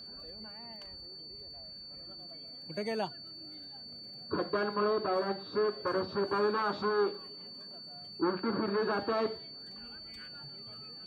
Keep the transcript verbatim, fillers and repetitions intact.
कुठे गेला? खड्ड्यांमुळे बैलांचे बरेचसे बैल असे उलटी फिरले जात आहेत.